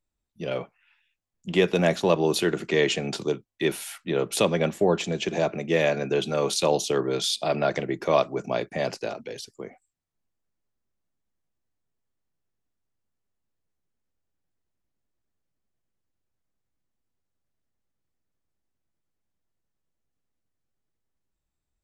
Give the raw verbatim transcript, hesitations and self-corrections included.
you know, get the next level of certification so that if, you know, something unfortunate should happen again and there's no cell service, I'm not going to be caught with my pants down, basically.